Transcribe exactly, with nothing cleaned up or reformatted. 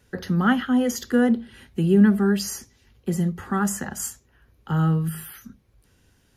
To my highest good, the universe is in process of